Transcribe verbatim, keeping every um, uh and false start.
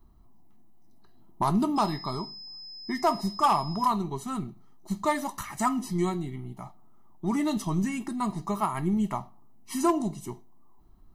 맞는 말일까요? 일단 국가 안보라는 것은 국가에서 가장 중요한 일입니다. 우리는 전쟁이 끝난 국가가 아닙니다. 휴전국이죠.